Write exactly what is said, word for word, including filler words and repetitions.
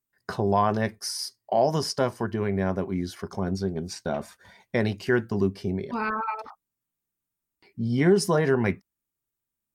colonics, all the stuff we're doing now that we use for cleansing and stuff. And he cured the leukemia. Wow. Years later, my